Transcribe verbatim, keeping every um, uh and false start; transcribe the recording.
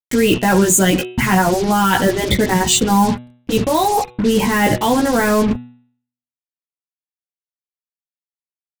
street that was like, had a lot of international people. We had all in a row.